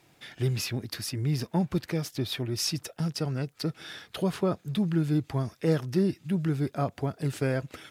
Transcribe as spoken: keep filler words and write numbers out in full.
L'émission est aussi mise en podcast sur le site internet w w w point r d w a point f r